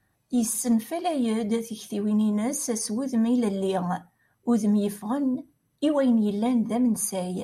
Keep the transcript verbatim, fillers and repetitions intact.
Yessenfalay-d tiktiwin-ines s wudem ilelli, udem yeffɣen i wayen yellan d amensay.